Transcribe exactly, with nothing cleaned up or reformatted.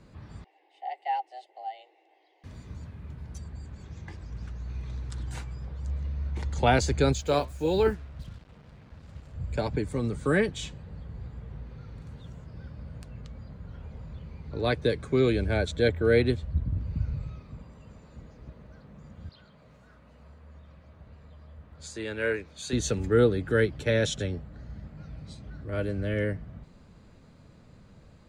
Check out this blade. Classic unstopped Fuller. Copy from the French. I like that quillion, how it's decorated. See in there, see some really great casting right in there.